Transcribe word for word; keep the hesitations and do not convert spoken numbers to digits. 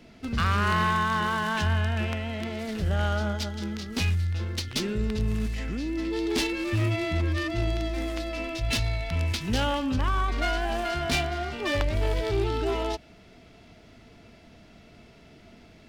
I love you true, no matter where you go.